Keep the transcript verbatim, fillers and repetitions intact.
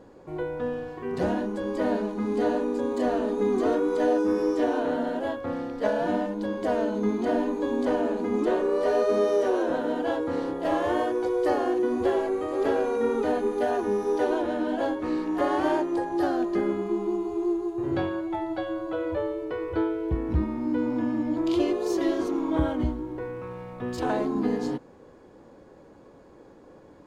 Keeps his money tight in his